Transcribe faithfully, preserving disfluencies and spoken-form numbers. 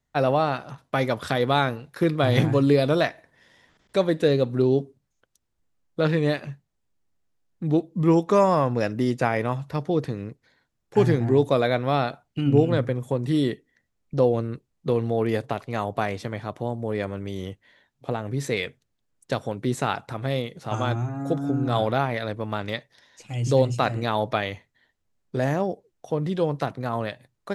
อ่ะแล้วว่าไปกับใครบ้างขึ้นไปอ่าฮะบนเรือนั่นแหละก็ไปเจอกับบรูคแล้วทีเนี้ยบรูบรูคก็เหมือนดีใจเนาะถ้าพูดถึงพูอ่าดถึงบรูคก่อนแล้วกันว่าบรูคอืมอืมเนี่ยเป็นคนที่โดนโดนโมเรียตัดเงาไปใช่ไหมครับเพราะว่าโมเรียมันมีพลังพิเศษจากผลปีศาจทำให้สาอ่มารถควบาคุมเงาได้อะไรประมาณเนี้ยใช่โดใช่ใช่นตัดเงาไปแล้วคนที่โดนตัดเงาเนี่ยก็